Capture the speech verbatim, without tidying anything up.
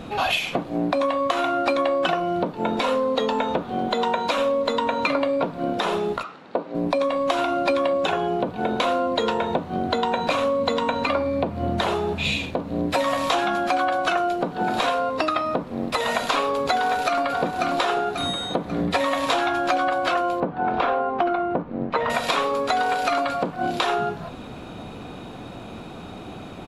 Hush.